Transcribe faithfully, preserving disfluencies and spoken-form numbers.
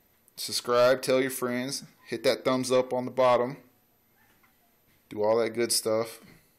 Subscribe, tell your friends, hit that thumbs up on the bottom, do all that good stuff.